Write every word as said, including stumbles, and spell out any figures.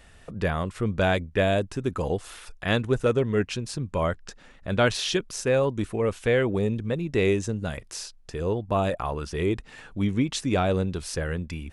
down from Baghdad to the Gulf, and with other merchants embarked, and our ship sailed before a fair wind many days and nights, till, by Allah's aid, we reached the island of Serendib.